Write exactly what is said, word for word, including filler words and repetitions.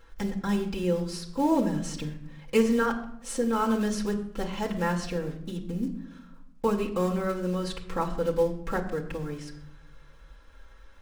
An ideal schoolmaster is not synonymous with the headmaster of Eton or the owner of the most profitable preparatory school.